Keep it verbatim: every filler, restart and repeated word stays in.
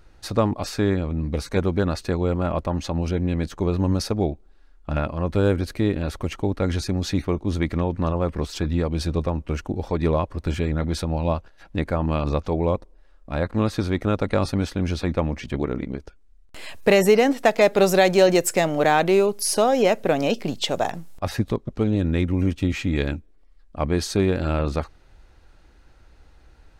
Se tam asi v brzké době nastěhujeme a tam samozřejmě Micku vezmeme sebou. Ono to je vždycky s kočkou tak, že si musí chvilku zvyknout na nové prostředí, aby si to tam trošku ochodila, protože jinak by se mohla někam zatoulat. A jakmile si zvykne, tak já si myslím, že se jí tam určitě bude líbit. Prezident také prozradil dětskému rádiu, co je pro něj klíčové. Asi to úplně nejdůležitější je, aby si za